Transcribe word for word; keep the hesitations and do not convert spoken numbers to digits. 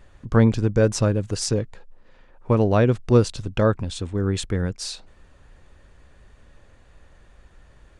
bring to the bedside of the sick. What a light of bliss to the darkness of weary spirits.